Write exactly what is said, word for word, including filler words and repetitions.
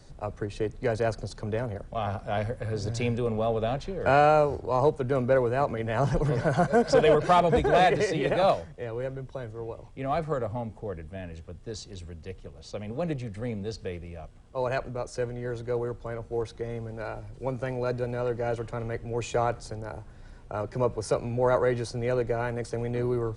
I appreciate you guys asking us to come down here. Well, I, I, is the team doing well without you? Or? Uh, well, I hope they're doing better without me now. That we're so they were probably glad to see yeah. you go. Yeah, we haven't been playing very well. You know, I've heard a home court advantage, but this is ridiculous. I mean, when did you dream this baby up? Oh, it happened about seven years ago. We were playing a horse game, and uh, one thing led to another. Guys were trying to make more shots and uh, uh, come up with something more outrageous than the other guy. And next thing we knew, we were